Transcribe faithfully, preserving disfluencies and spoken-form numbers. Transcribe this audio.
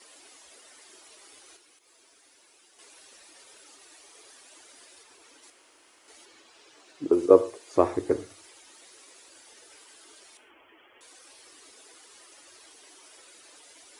بالظبط صح كده.